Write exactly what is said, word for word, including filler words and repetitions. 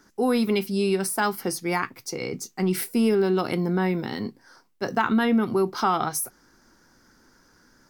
or even if you yourself has reacted and you feel a lot in the moment, but that moment will pass.